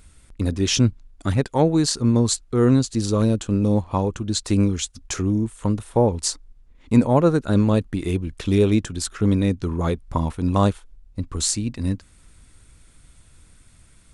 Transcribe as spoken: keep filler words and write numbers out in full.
In addition, I had always a most earnest desire to know how to distinguish the true from the false, in order that I might be able clearly to discriminate the right path in life and proceed in it.